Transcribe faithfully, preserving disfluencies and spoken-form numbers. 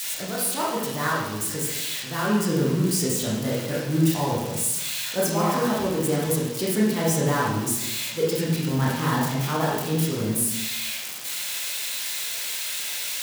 And let's start with values, because values are the root system that, that root all of this. Let's walk through a couple of examples of different types of values that different people might have and how that would influence